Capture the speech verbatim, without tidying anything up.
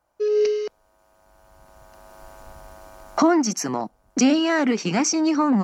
本日も ジェイアール 東日本